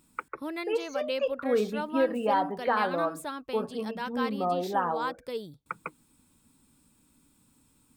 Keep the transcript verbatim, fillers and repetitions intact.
हुननि जे वॾे पुट श्रवण फिल्म कल्याणम सां पंहिंजी अदाकारीअ जी शुरुआत कई।